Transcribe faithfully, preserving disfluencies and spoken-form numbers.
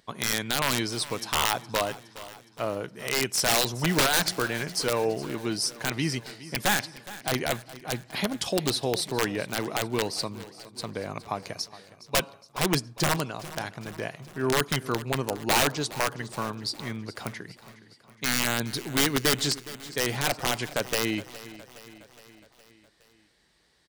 And not only is this what's hot, but uh, A, it sells. We were expert in it, so it was kind of easy. In fact, I, I've, I haven't told this whole story yet, and I, I will some someday on a podcast. But I was dumb enough back in the day. We were working for one of the largest marketing firms in the country. And we they just they had a project that they